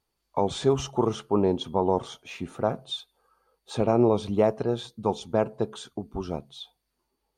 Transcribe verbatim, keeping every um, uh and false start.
Els seus corresponents valors xifrats seran les lletres dels vèrtexs oposats.